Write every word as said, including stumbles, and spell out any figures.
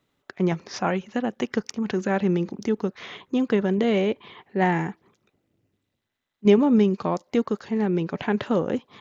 À, nhầm, sorry, rất là tích cực nhưng mà thực ra thì mình cũng tiêu cực. Nhưng cái vấn đề ấy là nếu mà mình có tiêu cực hay là mình có than thở ấy,